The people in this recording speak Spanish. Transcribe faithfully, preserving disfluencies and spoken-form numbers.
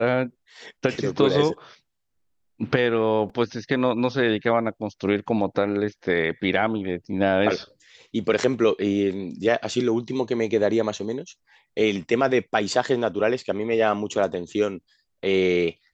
Está, está Qué locura eso. chistoso, pero pues es que no, no se dedicaban a construir como tal este pirámides ni nada de Claro. eso. Y por ejemplo, eh, ya así lo último que me quedaría más o menos, el tema de paisajes naturales, que a mí me llama mucho la atención, eh,